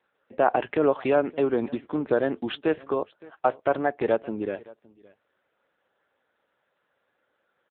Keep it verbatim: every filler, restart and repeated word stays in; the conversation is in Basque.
eta arkeologian euren hizkuntzaren ustezko aztarnak geratzen dira.